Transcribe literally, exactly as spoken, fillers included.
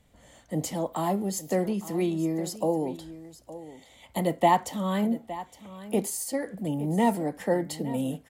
until I was thirty-three years old. And at that time, it certainly never occurred to me